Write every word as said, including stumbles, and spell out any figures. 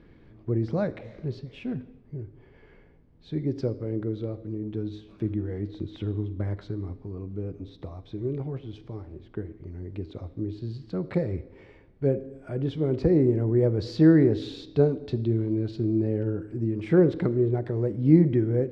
what he's like. And I said, sure. Yeah. So he gets up there and goes up and he does figure eights and circles, backs him up a little bit and stops him. And the horse is fine. He's great. You know, he gets off him. He says, it's okay. But I just want to tell you, you know, we have a serious stunt to do in this, and the insurance company is not going to let you do it.